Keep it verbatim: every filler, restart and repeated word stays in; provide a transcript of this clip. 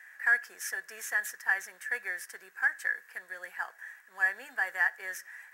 car keys. So desensitizing triggers to departure can really help. And what I mean by that is